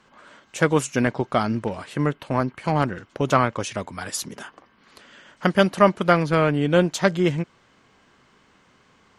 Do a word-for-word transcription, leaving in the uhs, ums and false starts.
최고 수준의 국가 안보와 힘을 통한 평화를 보장할 것이라고 말했습니다. 한편 트럼프 당선인은 차기 행...